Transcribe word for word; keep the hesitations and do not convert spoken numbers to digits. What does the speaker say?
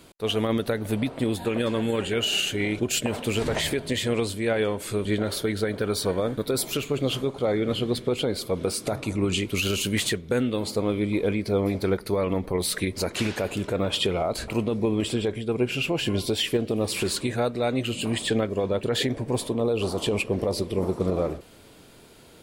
To, że mamy tak wybitnie uzdolnioną młodzież i uczniów, którzy tak świetnie się rozwijają w dziedzinach swoich zainteresowań, no to jest przyszłość naszego kraju i naszego społeczeństwa. Bez takich ludzi, którzy rzeczywiście będą stanowili elitę intelektualną Polski za kilka, kilkanaście lat, trudno byłoby myśleć o jakiejś dobrej przyszłości, więc to jest święto nas wszystkich, a dla nich rzeczywiście nagroda, która się im po prostu należy za ciężką pracę, którą wykonywali.